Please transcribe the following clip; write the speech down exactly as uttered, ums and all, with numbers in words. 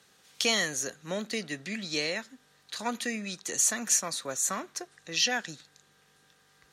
quinze montée de Bullières, trente-huit, cinq cent soixante, Jarry